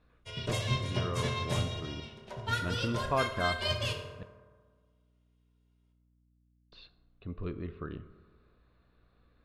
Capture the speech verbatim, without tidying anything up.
zero one three. Mention this podcast. It's completely free.